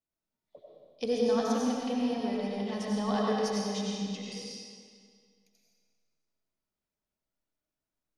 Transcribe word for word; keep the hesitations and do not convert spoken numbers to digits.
It is not significantly eroded and has no other distinguishing features.